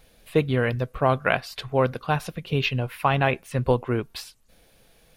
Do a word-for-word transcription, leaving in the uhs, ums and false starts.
figure in the progress toward the classification of finite simple groups.